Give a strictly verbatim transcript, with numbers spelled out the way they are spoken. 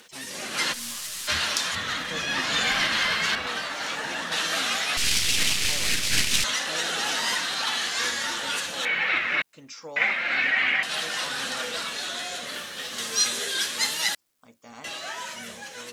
Control like that.